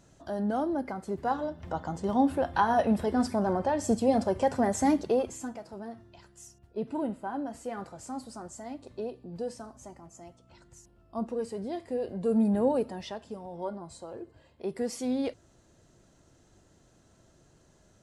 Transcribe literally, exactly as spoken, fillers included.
Un homme, quand il parle, pas quand il ronfle, a une fréquence fondamentale située entre quatre-vingt-cinq et cent quatre-vingts hertz. Et pour une femme, c'est entre cent soixante-cinq et deux cent cinquante-cinq hertz. On pourrait se dire que Domino est un chat qui ronronne en sol, et que si